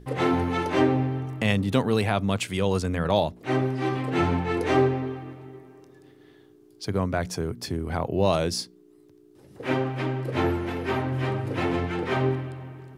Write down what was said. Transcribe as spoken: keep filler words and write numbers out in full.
and you don't really have much violas in there at all. So going back to, to how it was.